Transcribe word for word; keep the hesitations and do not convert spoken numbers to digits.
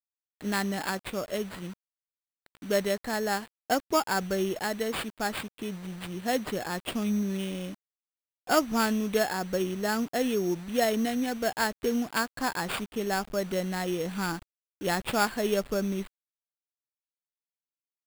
nane atsɔ edzi. Gbe ɖeka la, ekpɔ abeyi aɖe si ƒe asike didi hedze atsyɔ nyuie. Eʋã nu ɖe abeyi la ŋu eye wòbiae nenye be ate ŋu aka asike la ƒe ɖe na ye hã yeatsɔ axe yeƒe mi.